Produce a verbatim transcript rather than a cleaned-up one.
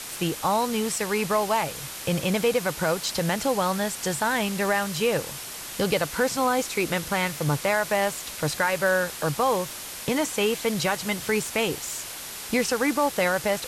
The all-new Cerebral Way, an innovative approach to mental wellness designed around you. You'll get a personalized treatment plan from a therapist, prescriber, or both in a safe and judgment-free space. Your Cerebral therapist